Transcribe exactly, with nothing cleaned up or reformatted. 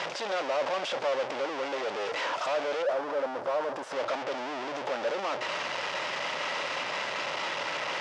ಹೆಚ್ಚಿನ ಲಾಭಾಂಶ ಪಾವತಿಗಳು ಒಳ್ಳೆಯದೇ, ಆದರೆ ಅವುಗಳನ್ನು ಪಾವತಿಸುವ ಕಂಪನಿಯು ಉಳಿದುಕೊಂಡರೆ ಮಾತ್ರ.